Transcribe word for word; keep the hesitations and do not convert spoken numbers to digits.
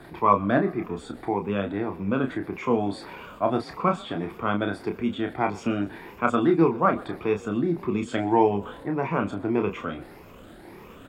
While many people support the idea of military patrols, others question if Prime Minister P J Patterson has a legal right to place the lead policing role in the hands of the military.